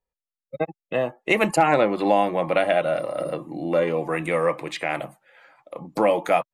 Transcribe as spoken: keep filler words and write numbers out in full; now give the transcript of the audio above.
Yeah, even Thailand was a long one, but I had a a layover in Europe, which kind of broke up